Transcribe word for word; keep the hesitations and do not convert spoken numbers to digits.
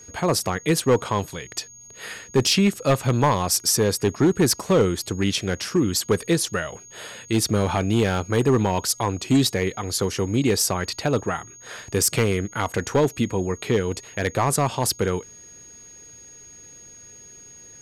Palestine-Israel conflict. The chief of Hamas says the group is close to reaching a truce with Israel. Ismail Haniyeh made the remarks on Tuesday on social media site Telegram. This came after twelve people were killed at a Gaza hospital